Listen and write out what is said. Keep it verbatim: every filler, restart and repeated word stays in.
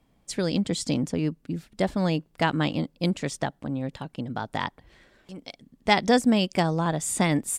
It's really interesting. So you, you've definitely got my in- interest up when you're talking about that. That does make a lot of sense.